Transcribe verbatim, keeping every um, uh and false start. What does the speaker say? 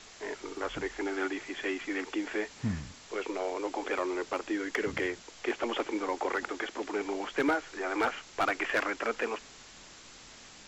en las elecciones del dieciséis y del quince, mm. pues no, no confiaron en el partido, y creo que, que estamos haciendo lo correcto, que es proponer nuevos temas, y además para que se retraten los